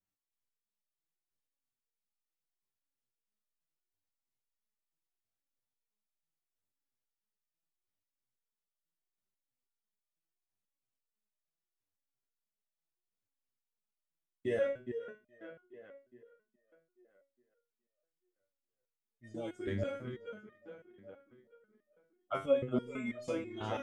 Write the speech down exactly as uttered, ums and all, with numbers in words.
Yeah, yeah, yeah, yeah, yeah, yeah, yeah, yeah. Exactly, exactly, exactly, exactly, exactly. I feel like the league is like